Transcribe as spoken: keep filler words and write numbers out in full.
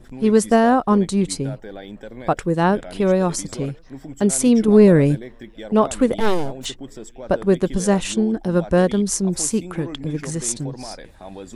He was there on duty, but without curiosity, and seemed weary, not with age, but with the possession of a burdensome secret of existence.